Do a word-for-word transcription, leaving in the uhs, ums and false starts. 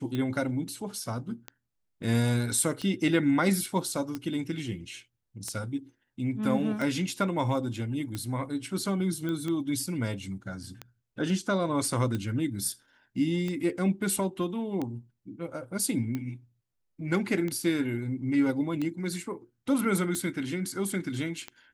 Tipo, ele é um cara muito esforçado, é, só que ele é mais esforçado do que ele é inteligente, sabe? Então, a Uhum. gente tá numa roda de amigos, uma- tipo, são amigos meus do, do ensino médio, no caso. A gente tá lá na nossa roda de amigos e é um pessoal todo, assim, não querendo ser meio egomaníaco, mas tipo, todos os meus amigos são inteligentes, eu sou inteligente,